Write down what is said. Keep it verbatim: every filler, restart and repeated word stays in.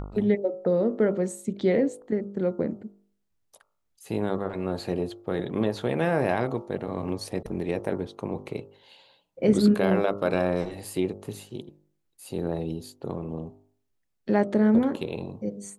y leo todo, pero pues si quieres te, te lo cuento. Sí, no, pero no ser spoiler. Me suena de algo, pero no sé, tendría tal vez como que Es muy... buscarla para decirte si, si la he visto o no. La trama Porque, es